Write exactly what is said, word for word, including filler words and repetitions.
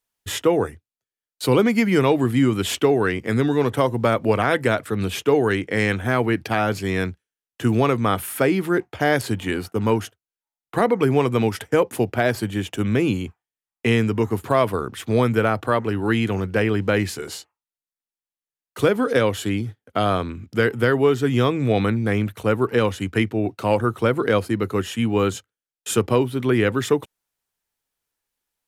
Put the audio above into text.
story. So let me give you an overview of the story, and then we're going to talk about what I got from the story and how it ties in to one of my favorite passages, the most, probably one of the most helpful passages to me in the book of Proverbs, one that I probably read on a daily basis. Clever Elsie, um, there, there was a young woman named Clever Elsie. People called her Clever Elsie because she was supposedly ever so